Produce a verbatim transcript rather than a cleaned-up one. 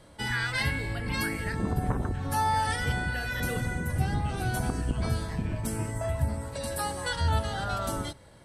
เท้าแล้วหนูมันไม่ไหวแล้วเดินสะดุด